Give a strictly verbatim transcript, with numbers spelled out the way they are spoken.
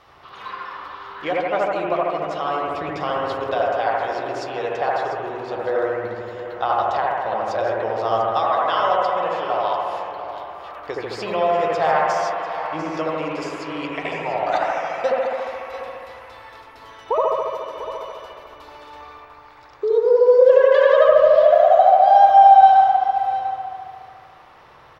You have to press the A button in time three times with that attack. As you can see, it attacks with moves of varying uh, attack points as it goes on. Alright, now let's finish it off. Because you've seen all the attacks, you don't need to see any more.